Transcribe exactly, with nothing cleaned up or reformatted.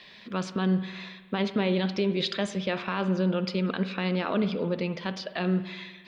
was man manchmal, je nachdem wie stressig ja Phasen sind und Themen anfallen, ja auch nicht unbedingt hat. Ähm,